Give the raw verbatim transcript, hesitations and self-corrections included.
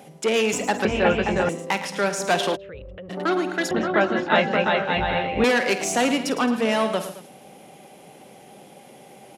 Today's episode is an extra special treat, an early Christmas present, I think. We're excited to unveil the